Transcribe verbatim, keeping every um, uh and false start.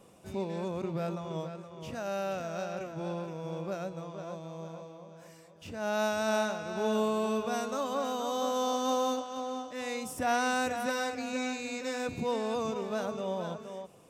کربلا کرب و بلا کرب و بلا ای سرزمین پر بلا